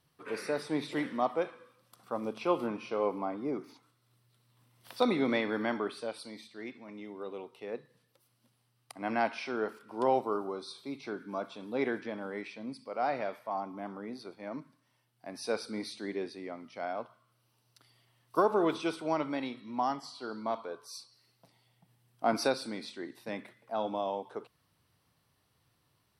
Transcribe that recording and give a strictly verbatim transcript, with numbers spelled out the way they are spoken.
The Sesame Street Muppet from the children's show of my youth. Some of you may remember Sesame Street when you were a little kid. And I'm not sure if Grover was featured much in later generations, but I have fond memories of him and Sesame Street as a young child. Grover was just one of many monster Muppets on Sesame Street. Think Elmo, Cookie.